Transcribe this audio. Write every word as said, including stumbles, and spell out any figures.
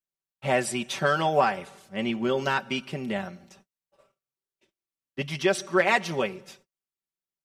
has eternal life, and he will not be condemned. Did you just graduate?